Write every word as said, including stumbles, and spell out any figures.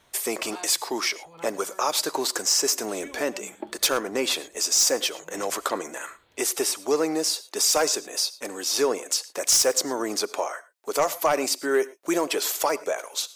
Thinking is crucial, and with obstacles consistently impending, determination is essential in overcoming them. It's this willingness, decisiveness, and resilience that sets Marines apart. With our fighting spirit, we don't just fight battles,